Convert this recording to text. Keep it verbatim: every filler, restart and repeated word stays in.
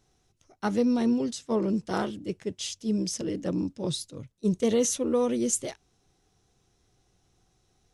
Avem mai mulți voluntari decât știm să le dăm posturi. Interesul lor este